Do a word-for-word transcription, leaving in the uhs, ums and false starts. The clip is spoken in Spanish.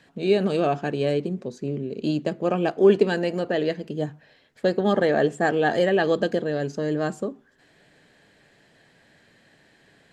Yo ya no iba a bajar, ya era imposible. Y te acuerdas la última anécdota del viaje que ya fue como rebalsarla, era la gota que rebalsó el vaso.